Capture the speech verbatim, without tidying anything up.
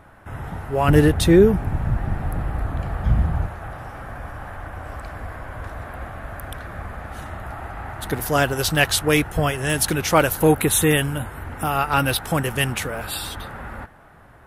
Wanted it to. It's going to fly to this next waypoint, and then it's going to try to focus in uh, on this point of interest.